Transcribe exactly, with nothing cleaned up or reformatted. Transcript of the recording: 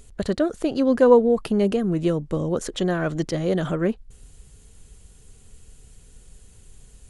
But I don't think you will go a-walking again with your beau at such an hour of the day in a hurry.